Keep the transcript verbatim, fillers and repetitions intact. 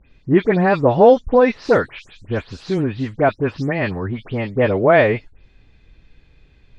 You can have the whole place searched just as soon as you've got this man where he can't get away.